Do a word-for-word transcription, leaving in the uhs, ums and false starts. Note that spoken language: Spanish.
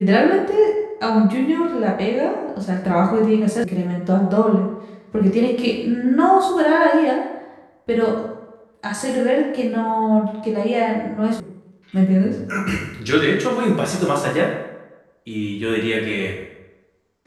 Literalmente a un junior la pega, o sea, el trabajo que tiene que hacer incrementó al doble, porque tiene que no superar a la I A, pero hacer ver que, no, que la I A no es... ¿Me entiendes? Yo de hecho voy un pasito más allá y yo diría que